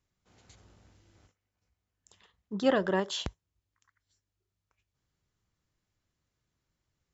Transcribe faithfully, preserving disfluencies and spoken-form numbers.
гера грач